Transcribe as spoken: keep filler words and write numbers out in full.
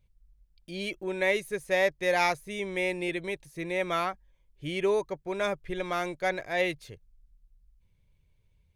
ई उन्नैस सए तेरासीमे निर्मित सिनेमा 'हीरो'क पुनः फिल्माङ्कन अछि।